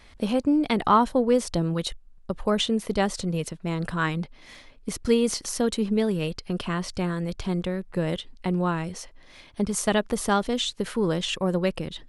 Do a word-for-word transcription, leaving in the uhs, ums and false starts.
The hidden and awful wisdom which apportions the destinies of mankind is pleased so to humiliate and cast down the tender, good, and wise, and to set up the selfish, the foolish, or the wicked.